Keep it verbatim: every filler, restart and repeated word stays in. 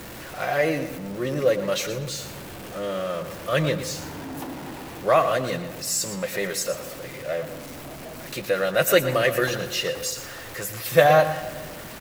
I really like mushrooms, uh, onions. Raw onion is some of my favorite stuff. Like, I, I keep that around. That's like my version of chips, because that